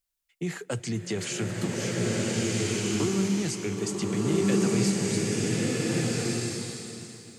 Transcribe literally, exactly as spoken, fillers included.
их отлетевших душ. Было несколько степеней этого искусства.